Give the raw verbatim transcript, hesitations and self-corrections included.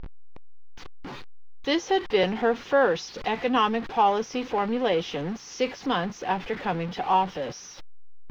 This had been her first economic policy formulation six months after coming to office.